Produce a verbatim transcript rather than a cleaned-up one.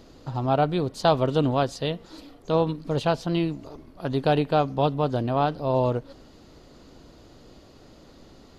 हमारा भी उत्साहवर्धन हुआ इससे। तो प्रशासनिक अधिकारी का बहुत बहुत धन्यवाद। और